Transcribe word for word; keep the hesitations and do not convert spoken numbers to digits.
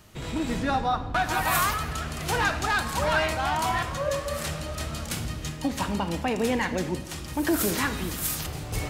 มึงสิเชื่อปะกูดักกูดักกูดักกูฟังบังไฟพญานาคไว้พุ่นมันคือขืนทางพี่